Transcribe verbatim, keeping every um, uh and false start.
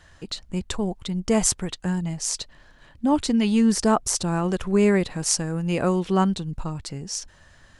They talked in desperate earnest, not in the used-up style that wearied her so in the old London parties.